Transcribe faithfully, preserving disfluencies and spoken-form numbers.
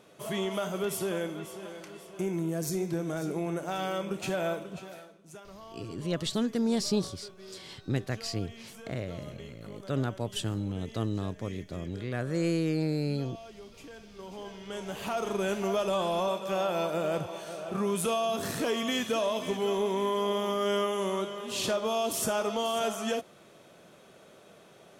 في محبس این یزید ملعون امر کرد. Διαπιστώνεται μια σύγχυση μεταξύ ε, των απόψεων των πολιτών. Δηλαδή